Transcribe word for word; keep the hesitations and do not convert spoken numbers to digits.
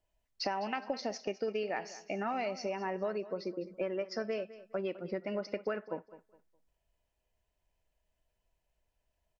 O sea, una cosa es que tú digas, ¿no? Eh, se llama el body positive, el hecho de, oye, pues yo tengo este cuerpo